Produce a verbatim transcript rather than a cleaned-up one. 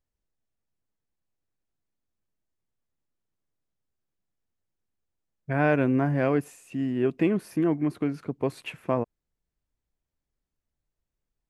Cara, na real, esse eu tenho sim algumas coisas que eu posso te falar.